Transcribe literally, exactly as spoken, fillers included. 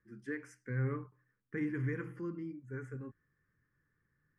do Jack Sparrow para ir ver flamingos. Essa não